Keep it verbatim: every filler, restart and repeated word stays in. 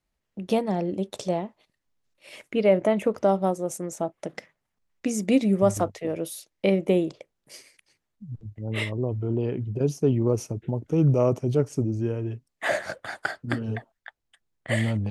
Genellikle bir evden çok daha fazlasını sattık. Biz bir Hı yuva hı. satıyoruz, ev değil. Yani valla böyle giderse yuva satmak değil dağıtacaksınız yani. Ne? Bunlar